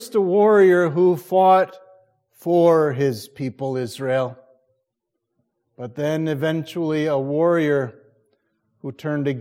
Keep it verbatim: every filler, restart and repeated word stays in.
a warrior who fought for his people Israel, but then eventually a warrior who turned against